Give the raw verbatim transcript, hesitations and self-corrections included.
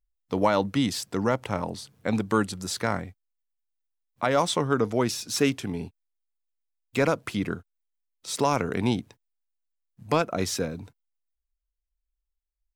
the wild beasts, the reptiles, and the birds of the sky. I also heard a voice say to me, 'Get up, Peter, slaughter and eat.' But I said,